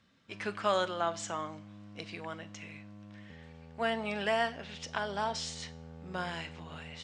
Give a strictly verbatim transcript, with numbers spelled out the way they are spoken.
You could call it a love song if you wanted to. When you left, I lost my voice.